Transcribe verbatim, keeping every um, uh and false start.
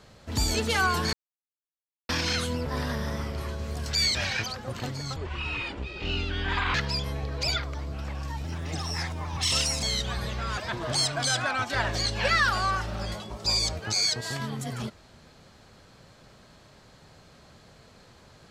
谢谢哦。要不要下上线？要啊！